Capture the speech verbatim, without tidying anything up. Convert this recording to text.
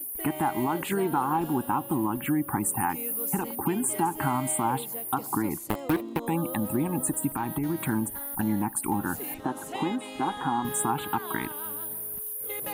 Get that luxury vibe without the luxury price tag. Hit up quince.com slash upgrade. Shipping and three hundred sixty-five day returns on your next order. That's quince.com slash upgrade.